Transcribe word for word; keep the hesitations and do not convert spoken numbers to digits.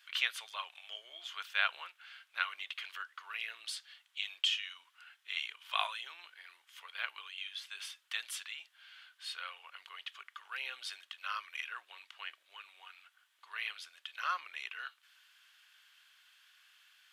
We canceled out moles with that one. Now we need to convert grams into a volume, and for that we'll use this density. So I'm going to put grams in the denominator, one point one one grams in the denominator.